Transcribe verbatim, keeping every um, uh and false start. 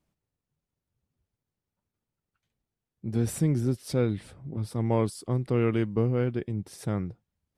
The Sphinx itself was almost entirely buried in sand.